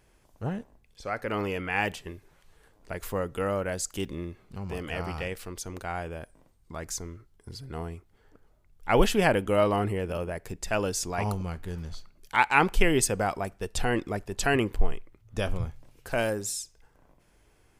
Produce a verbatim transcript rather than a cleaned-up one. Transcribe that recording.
Right? So I could only imagine, like, for a girl that's getting oh them God. every day from some guy that likes them is annoying. I wish we had a girl on here, though, that could tell us, like... Oh, my goodness. I, I'm curious about, like, the turn, like the turning point. Definitely. Because